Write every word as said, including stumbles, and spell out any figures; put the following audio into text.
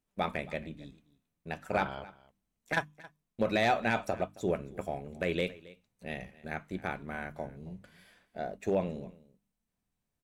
วางแผนกันดีๆนะครับหมดแล้วนะครับสำหรับส่วนของ Direct นะครับที่ผ่านมาของช่วง